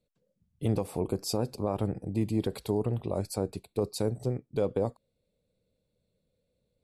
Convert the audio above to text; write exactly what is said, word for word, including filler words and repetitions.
In der Folgezeit waren die Direktoren gleichzeitig Dozenten der Berg